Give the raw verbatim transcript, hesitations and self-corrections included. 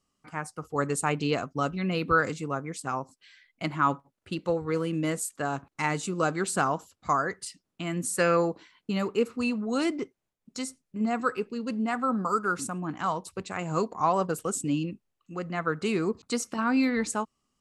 podcast before, this idea of love your neighbor as you love yourself, and how people really miss the as you love yourself part. And so, you know, if we would just never, if we would never murder someone else, which I hope all of us listening would never do, just value yourself